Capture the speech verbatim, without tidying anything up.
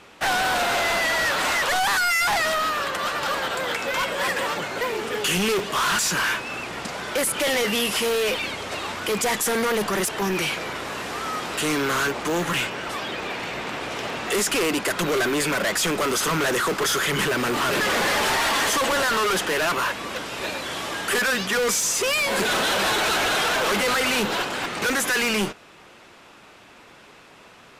¿Qué le pasa? Es que le dije que Jackson no le corresponde. Qué mal, pobre. Es que Erika tuvo la misma reacción cuando Storm la dejó por su gemela malvada. Su abuela no lo esperaba. Pero yo sí. Oye, Miley, ¿dónde está Lily?